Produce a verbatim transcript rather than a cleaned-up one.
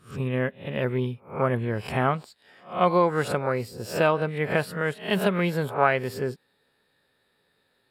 cleaner in every one of your accounts. I'll go over some ways to sell them to your customers and some reasons why this is